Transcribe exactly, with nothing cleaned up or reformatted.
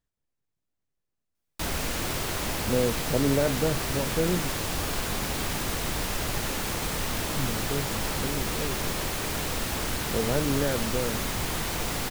ماشي، هل اللاعب ده معتزل؟ معتزل. طيب، طيب. طب هل اللاعب ده